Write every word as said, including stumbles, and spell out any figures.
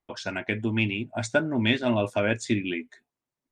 llocs en aquest domini estan només en l'alfabet ciríl·lic.